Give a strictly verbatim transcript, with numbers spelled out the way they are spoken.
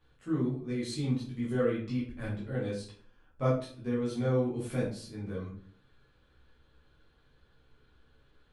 True, they seemed to be very deep and earnest, but there was no offense in them.